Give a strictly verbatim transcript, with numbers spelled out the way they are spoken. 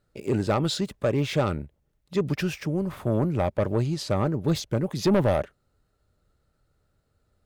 الزامہٕ سۭتۍ پریشان ز بہٕ چھس چون فون لاپروٲہی سان ؤسۍ پینُک ذمہٕ وار۔